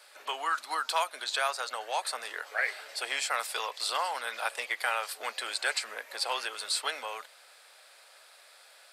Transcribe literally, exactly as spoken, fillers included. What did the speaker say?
But we're we're talking because Giles has no walks on the year. Right. So he was trying to fill up the zone, and I think it kind of went to his detriment because Jose was in swing mode.